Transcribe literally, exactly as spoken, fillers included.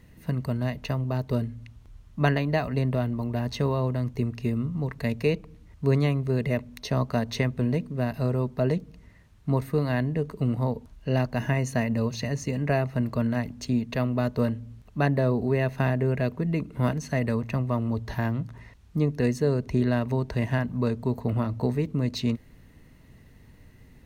phần còn lại trong ba tuần. Ban lãnh đạo Liên đoàn bóng đá châu Âu đang tìm kiếm một cái kết vừa nhanh vừa đẹp cho cả Champions League và Europa League. Một phương án được ủng hộ là cả hai giải đấu sẽ diễn ra phần còn lại chỉ trong ba tuần. Ban đầu UEFA đưa ra quyết định hoãn giải đấu trong vòng một tháng, nhưng tới giờ thì là vô thời hạn bởi cuộc khủng hoảng covid mười chín.